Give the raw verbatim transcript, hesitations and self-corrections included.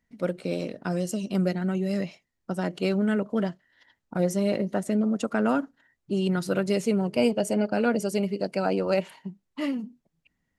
porque a veces en verano llueve, o sea, que es una locura. A veces está haciendo mucho calor y nosotros ya decimos, ok, está haciendo calor, eso significa que va a llover.